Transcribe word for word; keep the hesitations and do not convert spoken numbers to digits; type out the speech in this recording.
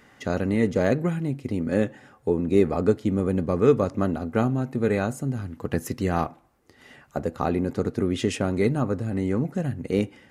චාරණය ජයග්‍රහණය කිරීම ඔවුන්ගේ වගකීම වන බව වත්මන් අග්‍රාමාත්‍යවරයා සඳහන් කොට සිටියා. අද කාලින තොරතුරු විශේෂාංගයෙන් අවධානය යොමු කරන්නේ